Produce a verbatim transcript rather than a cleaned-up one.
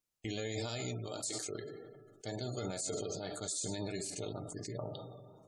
I leihau enwa sicrwydd, penderfynais y byddai cwestiwn enghreifftiol yn fuddiol.